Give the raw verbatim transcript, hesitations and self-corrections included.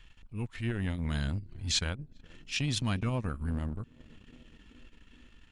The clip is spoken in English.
"Look here, young man," he said. "She's my daughter, remember?"